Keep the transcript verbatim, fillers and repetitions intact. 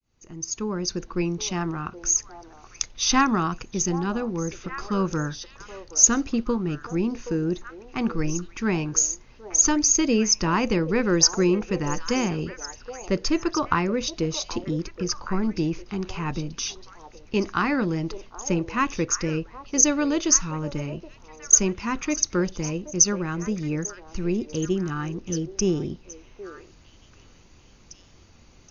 and stores with green shamrocks. Shamrock is another word for clover. Some people make green food and green drinks. Some cities dye their rivers green for that day. The typical Irish dish to eat is corned beef and cabbage. In Ireland, Saint Patrick's Day is a religious holiday. Saint Patrick's birthday is around the year three eighty-nine A D